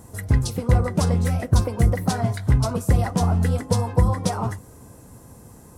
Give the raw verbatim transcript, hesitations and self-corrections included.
You think we're apologetic? I think we're defiant. Mommy say I gotta be a go, go, get off.